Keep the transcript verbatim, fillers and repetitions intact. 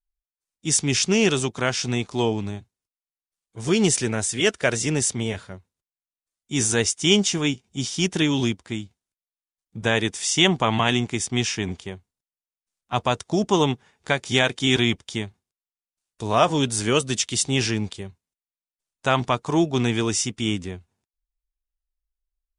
И смешные разукрашенные клоуны вынесли на свет корзины смеха и с застенчивой и хитрой улыбкой дарит всем по маленькой смешинке. А под куполом, как яркие рыбки, плавают звездочки-снежинки. Там по кругу на велосипеде